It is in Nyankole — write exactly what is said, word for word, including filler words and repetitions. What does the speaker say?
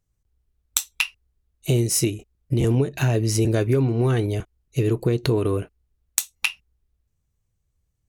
Ensi n'emwe aha bizinga by'omu mwanya ebirikwetoroora.